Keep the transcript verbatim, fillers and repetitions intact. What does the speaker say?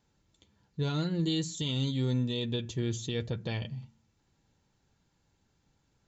The only thing you need to see today